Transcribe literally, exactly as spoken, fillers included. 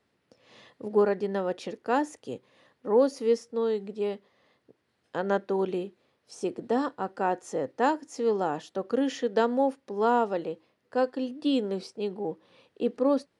В городе Новочеркасске рос весной, где Анатолий, всегда акация так цвела, что крыши домов плавали, как льдины в снегу, и просто